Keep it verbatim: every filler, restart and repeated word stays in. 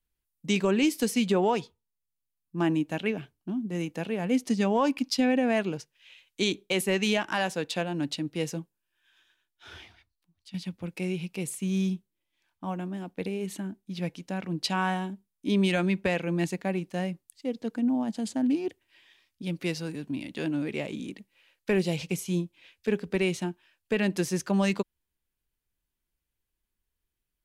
digo, listo, sí, yo voy. Manita arriba, ¿no? Dedito arriba, listo, yo voy, qué chévere verlos. Y ese día a las ocho de la noche empiezo, ay, muchacha, ¿por qué dije que sí? Ahora me da pereza. Y yo aquí toda arrunchada y miro a mi perro y me hace carita de, ¿cierto que no vas a salir? Y empiezo, Dios mío, yo no debería ir. Pero ya dije que sí, pero qué pereza. Pero entonces, como digo,